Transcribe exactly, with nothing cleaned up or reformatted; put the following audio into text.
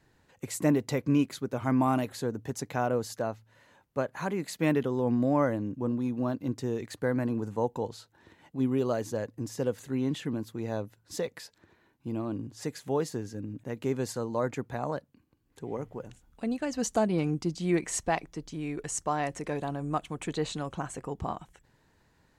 extended techniques with the harmonics or the pizzicato stuff. But how do you expand it a little more? And when we went into experimenting with vocals, we realized that instead of three instruments, we have six, you know, and six voices, and that gave us a larger palette to work with. When you guys were studying, did you expect, did you aspire to go down a much more traditional classical path?